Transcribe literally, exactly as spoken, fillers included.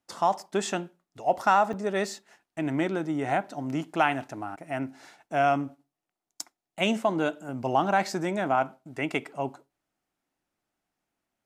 het gat tussen de opgave die er is en de middelen die je hebt om die kleiner te maken. En um, een van de uh, belangrijkste dingen, waar denk ik ook